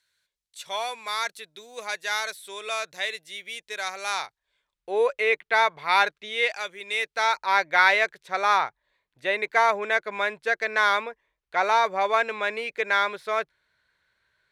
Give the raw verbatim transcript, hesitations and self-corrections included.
छओ मार्च दू हजार सोलह धरि जीवित रहलाह। ओ एकटा भारतीय अभिनेता आ गायक छलाह जनिका हुनक मञ्चक नाम कलाभवन मणिक नामसँ